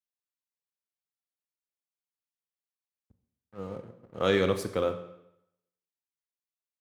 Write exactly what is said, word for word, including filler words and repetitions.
آه، أيوه نفس الكلام.